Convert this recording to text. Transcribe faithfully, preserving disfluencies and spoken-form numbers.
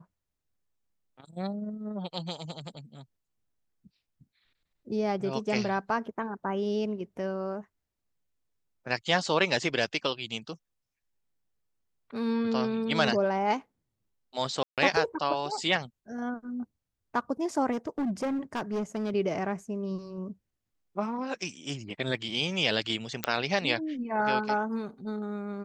Hmm. Iya, jadi jam Oke. berapa kita ngapain gitu. Enaknya sore nggak sih berarti kalau gini tuh? Atau Hmm, gimana? boleh. Mau sore Tapi atau takutnya siang? eh, takutnya sore tuh hujan Kak biasanya di daerah sini. Oh, i- iya kan lagi ini ya, lagi musim peralihan ya. Iya, Oke, oke. mm-mm.